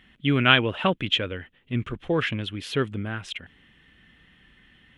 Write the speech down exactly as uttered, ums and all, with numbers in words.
You and I will help each other in proportion as we serve the Master.